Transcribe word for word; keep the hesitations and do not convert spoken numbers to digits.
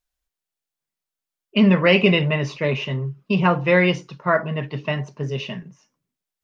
In the Reagan administration, he held various Department of Defense positions.